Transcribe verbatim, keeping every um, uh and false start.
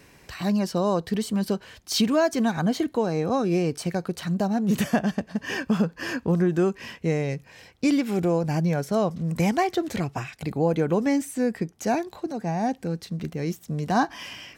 다행해서 들으시면서 지루하지는 않으실 거예요. 예, 제가 그 장담합니다. 오늘도 예, 일, 이 부로 나뉘어서 내 말 좀 들어봐. 그리고 월요 로맨스 극장 코너가 또 준비되어 있습니다.